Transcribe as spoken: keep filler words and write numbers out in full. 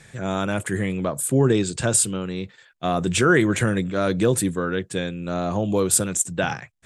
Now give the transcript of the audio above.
Uh, and after hearing about four days of testimony, uh, the jury returned a uh, guilty verdict, and uh, homeboy was sentenced to die.